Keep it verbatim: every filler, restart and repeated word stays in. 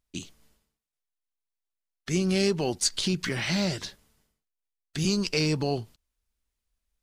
being able to keep your head, being able